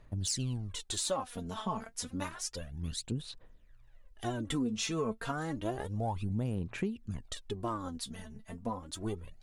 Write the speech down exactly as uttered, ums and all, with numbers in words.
and seemed to soften the hearts of master and mistress, and to ensure kinder and more humane treatment to bondsmen and bondswomen.